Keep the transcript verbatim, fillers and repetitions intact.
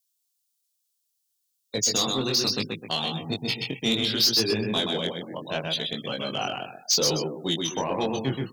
It's not really something I'm interested in. My wife would love to have chicken, but I know that. So we probably